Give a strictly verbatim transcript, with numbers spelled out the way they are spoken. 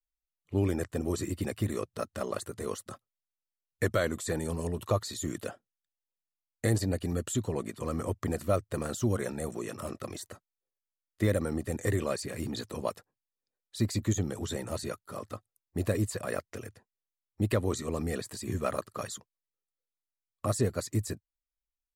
Luulin, etten voisi ikinä kirjoittaa tällaista teosta. Epäilykseni on ollut kaksi syytä. Ensinnäkin me psykologit olemme oppineet välttämään suorien neuvojen antamista. Tiedämme, miten erilaisia ihmiset ovat. Siksi kysymme usein asiakkaalta, mitä itse ajattelet? Mikä voisi olla mielestäsi hyvä ratkaisu? Asiakas itse